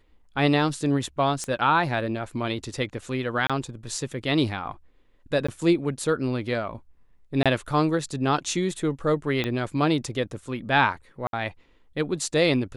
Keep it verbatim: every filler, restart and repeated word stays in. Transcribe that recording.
I announced in response that I had enough money to take the fleet around to the Pacific anyhow, that the fleet would certainly go, and that if Congress did not choose to appropriate enough money to get the fleet back, why, it would stay in the